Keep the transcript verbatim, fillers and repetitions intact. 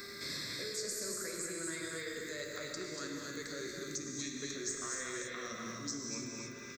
It was just so crazy when I heard that I did one because I didn't win because I um, was in one.